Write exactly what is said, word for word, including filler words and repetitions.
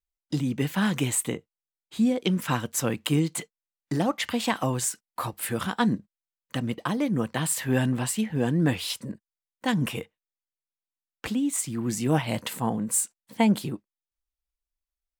Liebe Fahrgäste, hier im Fahrzeug gilt: Lautsprecher aus, Kopfhörer an, damit alle nur das hören, was sie hören möchten. Danke. Please use your headphones. Thank you.